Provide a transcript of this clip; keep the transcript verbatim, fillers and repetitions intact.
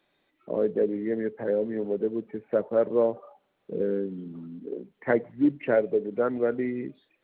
آقای دبیری هم یه پیامی اومده بود که سفر را تکذیب کرده بودن ولی